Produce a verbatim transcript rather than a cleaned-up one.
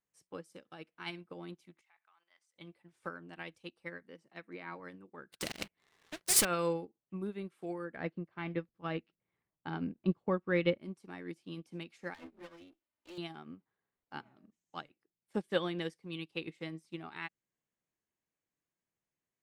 explicit, like, "I am going to check on this and confirm that I take care of this every hour in the workday." So moving forward, I can kind of like um, incorporate it into my routine to make sure I really am um, like fulfilling those communications, you know,